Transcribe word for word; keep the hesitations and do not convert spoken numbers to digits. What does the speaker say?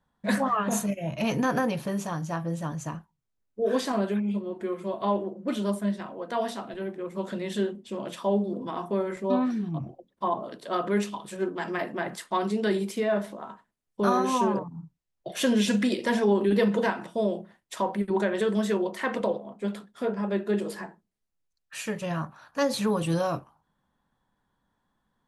哇塞，哎，那那你分享一下，分享一下。我我想的就是什么，比如说，哦，我不值得分享我，但我想的就是，比如说，肯定是什么炒股嘛，或者说，呃，嗯，炒呃不是炒，就是买买买黄金的 E T F 啊，或者是哦，甚至是币，但是我有点不敢碰炒币，我感觉这个东西我太不懂了，就特特别怕被割韭菜。是这样。但其实我觉得。